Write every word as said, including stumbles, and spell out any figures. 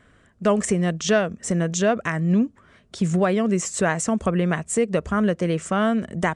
Donc, c'est notre job. C'est notre job à nous qui voyons des situations problématiques, de prendre le téléphone,